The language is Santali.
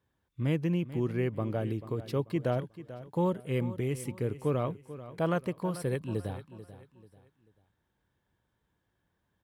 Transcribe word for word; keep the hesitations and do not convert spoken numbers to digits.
ᱢᱮᱫᱽᱱᱤᱯᱩᱨ ᱨᱮ ᱵᱟᱝᱟᱞᱤ ᱠᱚ ᱪᱳᱣᱠᱤᱫᱟᱨ ᱠᱚᱨ ᱮᱢ ᱵᱮᱼᱥᱤᱠᱟᱹᱨ ᱠᱚᱨᱟᱣ ᱛᱟᱞᱟᱛᱮᱠᱚ ᱥᱮᱞᱮᱫ ᱞᱮᱫᱟ ᱾